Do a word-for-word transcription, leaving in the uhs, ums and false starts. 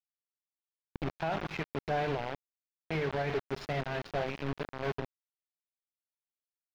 In partnership with Daylight, Clear rated the San Jose Indoor Open